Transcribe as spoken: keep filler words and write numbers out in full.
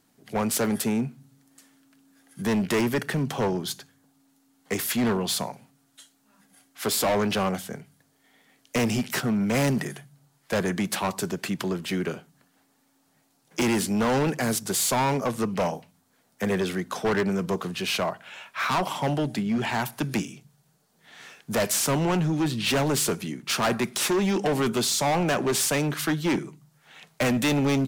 one seventeen, then David composed a funeral song for Saul and Jonathan, and he commanded that it be taught to the people of Judah. It is known as the Song of the Bow, and it is recorded in the book of Jashar. How humble do you have to be that someone who was jealous of you tried to kill you over the song that was sang for you, and then when